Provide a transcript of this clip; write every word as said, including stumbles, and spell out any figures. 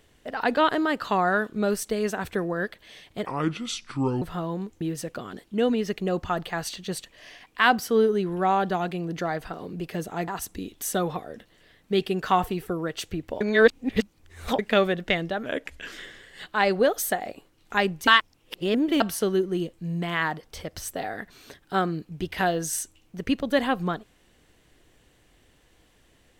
I got in my car most days after work and I just drove home, music on. No music, no podcast, just absolutely raw dogging the drive home because I gas beat so hard, making coffee for rich people in the COVID pandemic. I will say, I did absolutely mad tips there um, because the people did have money.